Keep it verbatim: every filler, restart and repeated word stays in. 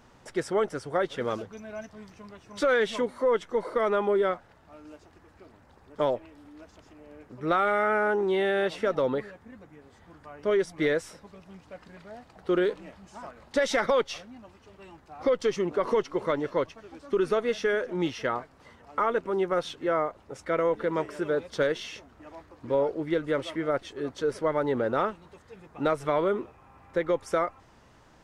Takie słońce, słuchajcie, mamy. Cześć, chodź kochana moja. O, dla nieświadomych to jest pies, który... Czesia, chodź! Chodź, Czesiuńka, chodź kochanie, chodź. Który zowie się Misia, ale ponieważ ja z karaoke mam ksywę Cześć, bo uwielbiam śpiewać Czesława Niemena, nazwałem tego psa